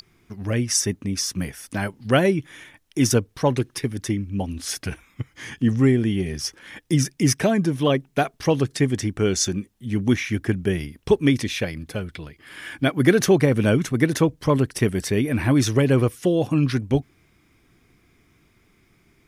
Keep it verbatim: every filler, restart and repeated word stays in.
Ray Sidney Smith. Now, Ray is a productivity monster. He really is. He's, he's kind of like that productivity person you wish you could be. Put me to shame, totally. Now, we're going to talk Evernote. We're going to talk productivity and how he's read over four hundred books.